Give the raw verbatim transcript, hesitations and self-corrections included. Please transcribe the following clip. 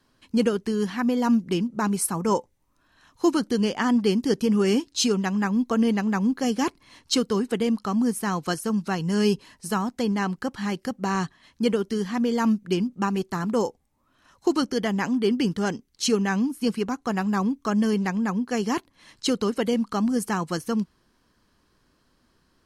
nhiệt độ từ hai mươi lăm đến ba mươi sáu độ. Khu vực từ Nghệ An đến Thừa Thiên Huế, chiều nắng nóng có nơi nắng nóng gay gắt, chiều tối và đêm có mưa rào và dông vài nơi, gió Tây Nam cấp hai, cấp ba, nhiệt độ từ hai mươi lăm đến ba mươi tám độ. Khu vực từ Đà Nẵng đến Bình Thuận, chiều nắng, riêng phía Bắc có nắng nóng, có nơi nắng nóng gay gắt, chiều tối và đêm có mưa rào và dông.